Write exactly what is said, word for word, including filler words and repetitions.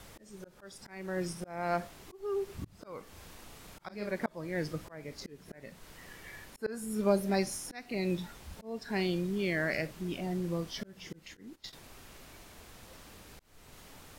This is a first timers, uh, woo-hoo. So I'll give it a couple of years before I get too excited. So this was my second full-time year at the annual church retreat.